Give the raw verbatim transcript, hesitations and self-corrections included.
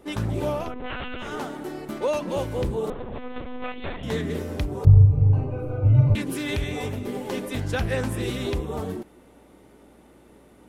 Oh, oh, oh, oh. Iti, iti cha enzi.